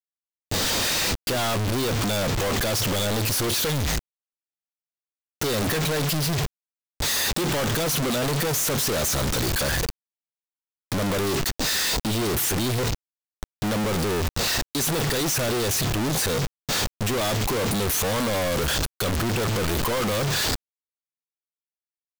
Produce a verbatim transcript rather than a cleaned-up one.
کیا آپ بھی اپنا پوڈ کاسٹ بنانے کی سوچ رہے ہیں تو اینکر ٹرائی کیجیے. یہ پوڈ کاسٹ بنانے کا سب سے آسان طریقہ ہے. نمبر ایک، یہ فری ہے. نمبر دو، اس میں کئی سارے ایسے ٹولس ہیں جو آپ کو اپنے فون اور کمپیوٹر پر ریکارڈ اور